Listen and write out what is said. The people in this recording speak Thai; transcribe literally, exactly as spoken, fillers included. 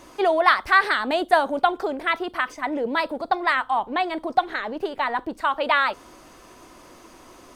ไม่รู้ล่ะถ้าหาไม่เจอคุณต้องคืนค่าที่พักฉันหรือไม่คุณก็ต้องลาออกไม่งั้นคุณต้องหาวิธีการรับผิดชอบให้ได้